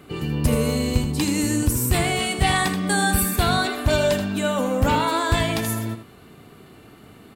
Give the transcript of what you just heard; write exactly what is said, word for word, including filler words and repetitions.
Did you say that the sun hurt your eyes?